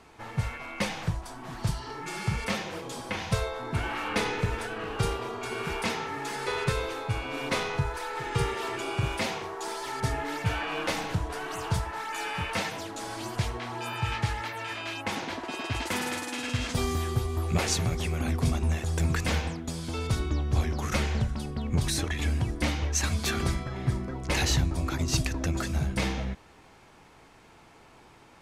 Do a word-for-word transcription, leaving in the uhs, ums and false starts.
마지막임을 알고 만나였던 그날, 얼굴을, 목소리를, 상처를 다시 한번 각인시켰던 그날.